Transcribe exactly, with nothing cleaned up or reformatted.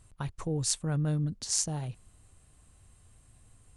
I pause for a moment to say.